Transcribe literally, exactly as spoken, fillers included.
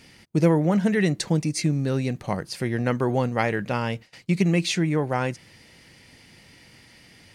With over one hundred twenty-two million parts for your number one ride or die, you can make sure your rides